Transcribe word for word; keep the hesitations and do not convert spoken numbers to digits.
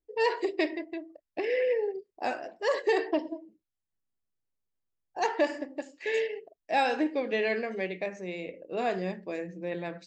Ah, ah, descubrieron América, sí, dos años después de la